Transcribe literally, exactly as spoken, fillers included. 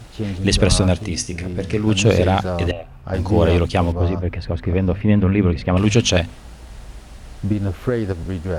l'espressione artistica, perché Lucio era, ed è ancora, io lo chiamo così perché sto scrivendo, finendo un libro che si chiama Lucio c'è,